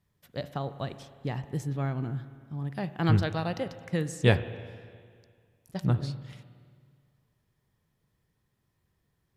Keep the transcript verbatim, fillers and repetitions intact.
it felt like, yeah, this is where I want to I want to go. And I'm mm. so glad I did, because yeah, definitely. Nice.